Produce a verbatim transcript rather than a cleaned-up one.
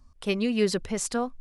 Can you use a pistol?